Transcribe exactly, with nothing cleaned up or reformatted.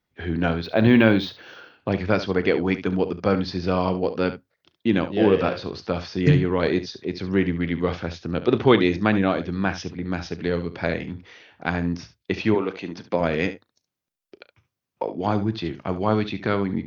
who knows? And who knows, like if that's what they get weak, then what the bonuses are, what the, you know, yeah, all of yeah. that sort of stuff. So yeah, you're right. It's it's a really, really rough estimate. But the point is, Man United are massively, massively overpaying. And if you're looking to buy it, why would you? Why would you go and